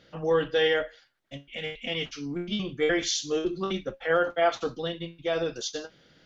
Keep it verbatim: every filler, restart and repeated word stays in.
word there, and, and, it, and it's reading very smoothly. The paragraphs are blending together, the sentences